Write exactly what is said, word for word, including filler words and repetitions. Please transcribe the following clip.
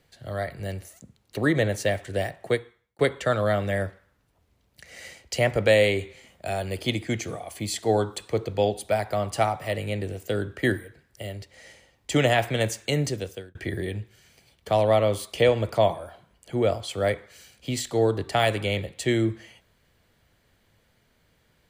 All right, and then th- three minutes after that, quick quick turnaround there, Tampa Bay, uh, Nikita Kucherov, he scored to put the Bolts back on top heading into the third period. And two and a half minutes into the third period, Colorado's Cale Makar, who else, right? He scored to tie the game at two.